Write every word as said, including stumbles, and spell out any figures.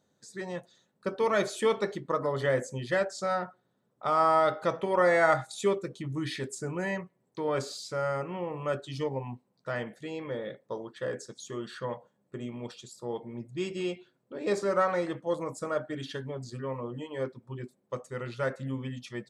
которая все-таки продолжает снижаться, которая все-таки выше цены, то есть ну, на тяжелом таймфрейме получается все еще преимущество от медведей. Но если рано или поздно цена перешагнет зеленую линию, это будет подтверждать или увеличивать